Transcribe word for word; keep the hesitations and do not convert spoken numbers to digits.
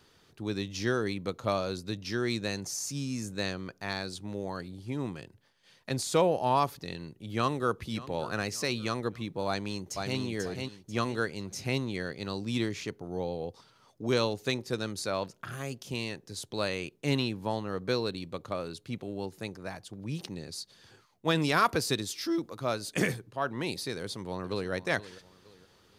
with a jury because the jury then sees them as more human. And so often, younger people, younger, and I younger, say younger people, I mean tenured, I mean ten, younger in tenure in a leadership role, will think to themselves, I can't display any vulnerability because people will think that's weakness, when the opposite is true because, pardon me, see, there's some vulnerability right there.